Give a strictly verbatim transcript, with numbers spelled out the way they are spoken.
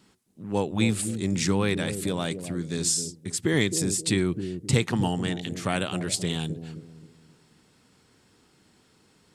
what we've enjoyed, I feel like, through this experience is to take a moment and try to understand